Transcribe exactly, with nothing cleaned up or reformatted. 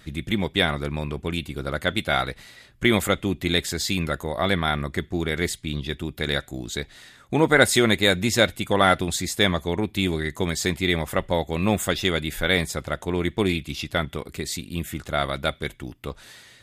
di primo piano del mondo politico della capitale, primo fra tutti l'ex sindaco Alemanno, che pure respinge tutte le accuse. Un'operazione che ha disarticolato un sistema corruttivo che, come sentiremo fra poco, non faceva differenza tra colori politici, tanto che si infiltrava dappertutto.